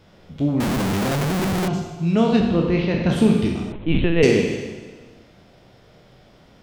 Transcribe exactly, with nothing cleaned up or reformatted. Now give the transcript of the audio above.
público de las víctimas no desprotege a estas últimas y se debe